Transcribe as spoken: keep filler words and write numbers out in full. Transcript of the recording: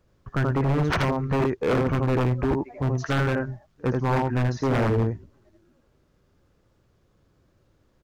continues from the uh, from there into Queensland and is Mount Lensey Highway.